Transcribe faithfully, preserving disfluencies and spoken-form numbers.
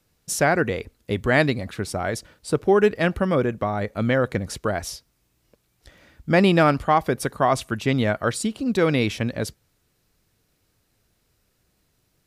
Saturday, a branding exercise supported and promoted by American Express. Many nonprofits across Virginia are seeking donation as